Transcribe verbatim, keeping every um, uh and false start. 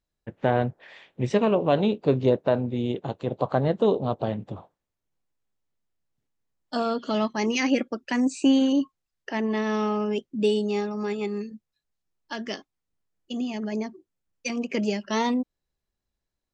Ketan. Bisa kalau Fani kegiatan di akhir pekannya tuh ngapain tuh? Eh, kalau Fani akhir pekan sih, karena weekday-nya lumayan agak ini ya banyak yang dikerjakan.